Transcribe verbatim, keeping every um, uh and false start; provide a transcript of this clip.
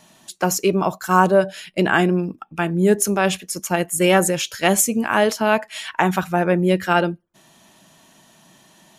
dass eben auch gerade in einem, bei mir zum Beispiel zurzeit sehr, sehr stressigen Alltag, einfach weil bei mir gerade